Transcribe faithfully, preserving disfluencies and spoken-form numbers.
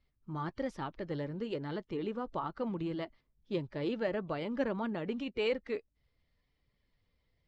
மாத்திரை சாப்பிட்டதுல இருந்து என்னால தெளிவா பார்க்க முடியல. என் கை வேற பயங்கரமா நடுங்கிட்டே இருக்கு.